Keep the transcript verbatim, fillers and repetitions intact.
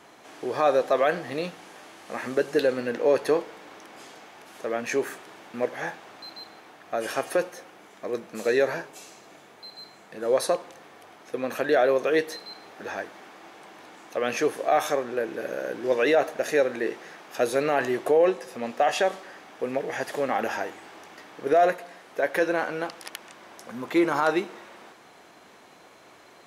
وهذا طبعا هني راح نبدله من الاوتو. طبعا شوف المربحة هذه خفت، نرد نغيرها الى وسط ثم نخليها على وضعية الهاي. طبعا شوف اخر الوضعيات الاخيرة اللي خزناها اللي كولد ثمانية عشر، والمروحة تكون على هاي. وبذلك تأكدنا ان الماكينة هذه